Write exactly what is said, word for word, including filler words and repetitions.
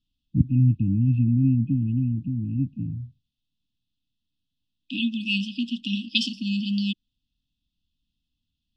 No quiero tener ese mucho, no mucho, mucho. Pero porque dices que te estás, que se está agarrando de